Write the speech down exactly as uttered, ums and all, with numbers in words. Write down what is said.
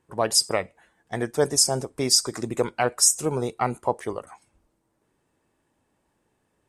widespread, and the twenty cent piece quickly became extremely unpopular.